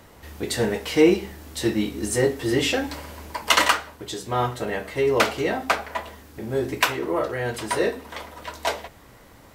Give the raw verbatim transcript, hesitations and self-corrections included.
We turn the key to the Z position, which is marked on our key lock here. We move the key right round to Z.